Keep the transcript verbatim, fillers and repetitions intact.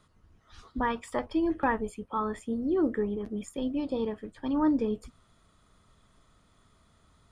By accepting a privacy policy, you agree that we save your data for twenty-one days to